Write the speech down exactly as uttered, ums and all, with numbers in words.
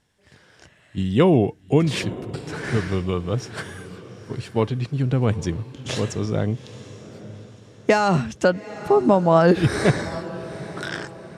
Jo, und was? Ich wollte dich nicht unterbrechen, Simon. Ich wollte so sagen. Ja, dann wollen wir mal.